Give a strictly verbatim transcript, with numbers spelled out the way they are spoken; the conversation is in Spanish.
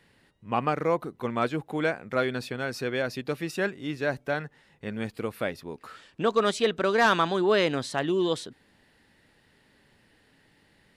Mamá Rock con mayúscula, Radio Nacional C B A Sitio Oficial, y ya están en nuestro Facebook. No conocía el programa, muy bueno, saludos.